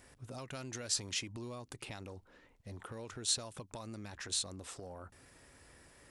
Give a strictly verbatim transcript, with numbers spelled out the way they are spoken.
Without undressing, she blew out the candle and curled herself upon the mattress on the floor.